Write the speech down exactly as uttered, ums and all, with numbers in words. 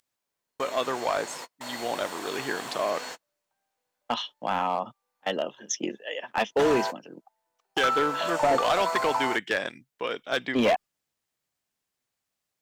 but otherwise you won't ever really hear him talk. Oh wow, I love huskies. Yeah, I've always wanted. Yeah, they're they're cool. I don't think I'll do it again, but I do. Yeah.